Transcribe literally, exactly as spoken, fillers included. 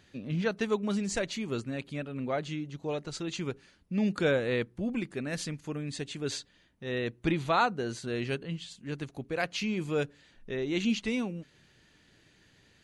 A gente já teve algumas iniciativas, né, aqui em Araranguá de, de coleta seletiva. Nunca é, pública, né, sempre foram iniciativas é, privadas, é, já, a gente já teve cooperativa, é, e a gente tem um...